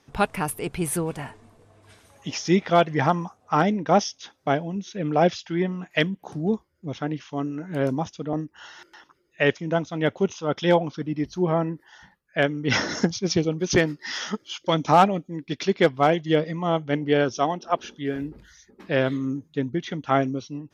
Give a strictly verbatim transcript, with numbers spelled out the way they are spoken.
Podcast-Episode. Ich sehe gerade, wir haben einen Gast bei uns im Livestream, M Q, wahrscheinlich von äh, Mastodon. Äh, vielen Dank, Sonja. Kurz zur Erklärung für die, die zuhören. Ähm, es ist hier so ein bisschen spontan und ein Geklicke, weil wir immer, wenn wir Sounds abspielen, ähm, den Bildschirm teilen müssen.